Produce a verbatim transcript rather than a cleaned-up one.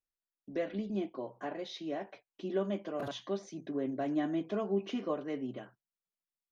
Berlineko harresiak kilometro asko zituen baina metro gutxi gorde dira.